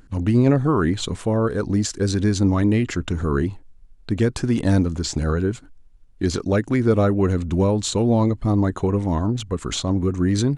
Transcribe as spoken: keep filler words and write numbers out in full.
Now, being in a hurry, so far at least as it is in my nature to hurry, to get to the end of this narrative, is it likely that I would have dwelled so long upon my coat of arms but for some good reason?